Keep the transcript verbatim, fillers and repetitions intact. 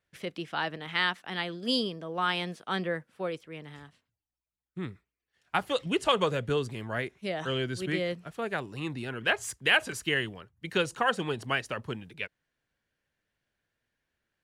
fifty-five and a half, and I lean the Lions under forty-three and a half. Hmm. I feel we talked about that Bills game, right? Yeah, earlier this we week. Did. I feel like I leaned the under. That's that's a scary one because Carson Wentz might start putting it together.